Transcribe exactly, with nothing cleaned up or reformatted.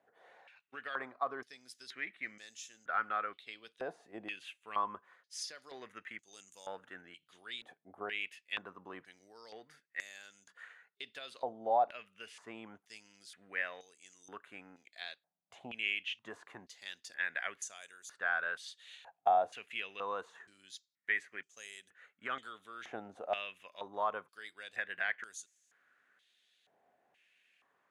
Regarding other things this week, you mentioned I'm Not Okay With This. It is from several of the people involved in the great, great End of the Bleeping World, and it does a lot of the same things well in looking at teenage discontent and outsider status. Uh, Sophia Lillis, who's basically played younger versions of a lot of great redheaded actresses,